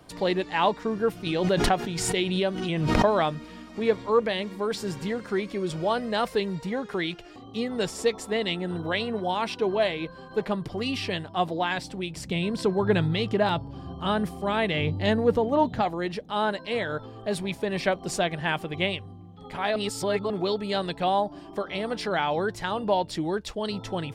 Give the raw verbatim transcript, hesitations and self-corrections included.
played at Al Kruger Field at Tuffy Stadium in Perham. We have Urbank versus Deer Creek. It was one nothing Deer Creek in the sixth inning, and rain washed away the completion of last week's game, so we're going to make it up on Friday and with a little coverage on air as we finish up the second half of the game. Kyle Sliglin will be on the call for Amateur Hour Town Ball Tour twenty twenty-four.